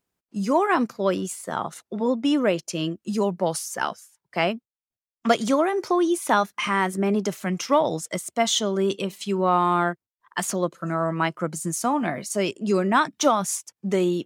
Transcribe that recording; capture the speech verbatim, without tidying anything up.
your employee self will be rating your boss self, okay? But your employee self has many different roles, especially if you are a solopreneur or micro business owner. So you're not just the